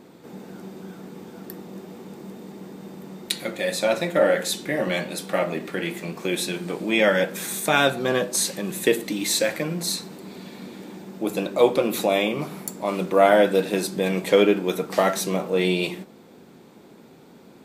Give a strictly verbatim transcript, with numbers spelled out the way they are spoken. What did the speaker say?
Okay, so I think our experiment is probably pretty conclusive, but we are at five minutes and fifty seconds with an open flame on the briar that has been coated with approximately